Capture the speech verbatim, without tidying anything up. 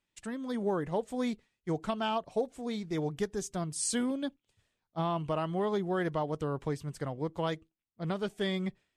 extremely worried. Hopefully he'll come out. Hopefully they will get this done soon. Um, but I'm really worried about what the replacement's going to look like. Another thing